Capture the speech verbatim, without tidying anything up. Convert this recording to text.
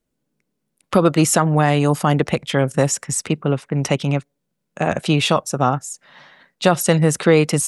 Probably somewhere you'll find a picture of this because people have been taking a, a few shots of us. Justin has created